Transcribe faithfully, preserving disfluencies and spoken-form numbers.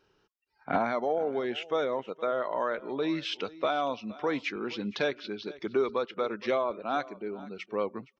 I have always felt that there are at least a thousand preachers in Texas that could do a much better job than I could do on this program.